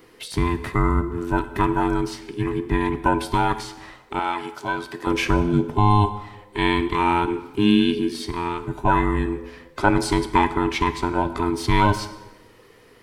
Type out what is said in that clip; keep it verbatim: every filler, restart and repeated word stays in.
Steve Kerr, for gun violence. You know, he banned bump stocks. Uh, he closed the gun show loophole. And um, he, he's uh, requiring common sense background checks on all gun sales.